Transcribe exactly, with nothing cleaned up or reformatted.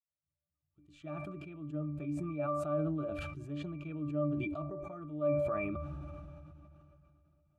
With the shaft of the cable jump facing the outside of the lift, position the cable jump to the upper part of the leg frame.